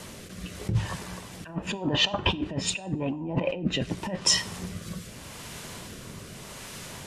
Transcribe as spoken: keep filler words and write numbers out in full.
I saw the shopkeeper struggling near the edge of the pit.